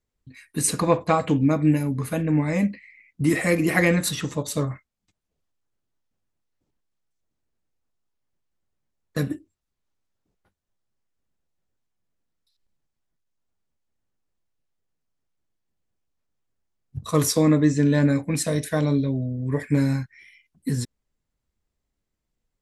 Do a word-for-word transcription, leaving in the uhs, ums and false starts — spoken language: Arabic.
بالثقافه بتاعته بمبنى وبفن معين. دي حاجه دي حاجه نفسي اشوفها بصراحه. طب خلصانه باذن الله، انا اكون سعيد فعلا لو رحنا.